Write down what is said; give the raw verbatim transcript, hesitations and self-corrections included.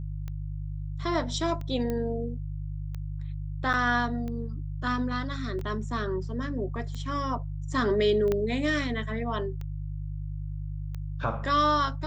ถ้าแบบชอบกินตามตามร้านอาหารตามสั่งส่วนมากหนูก็จะชอบสั่งเมนูง่ายๆนะคะพี่บอลครับก็